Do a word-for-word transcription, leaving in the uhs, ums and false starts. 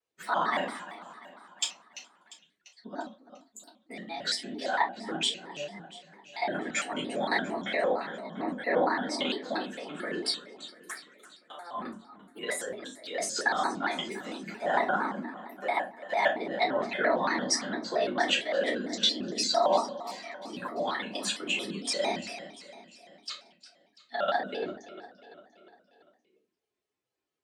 five. Well, the next we got number twenty-one, North Carolina. North Carolina's to be my favorite. Um, it's just um, I think that um, that that that North Carolina's going to play much better than the team we saw week one against Virginia Tech. Uh,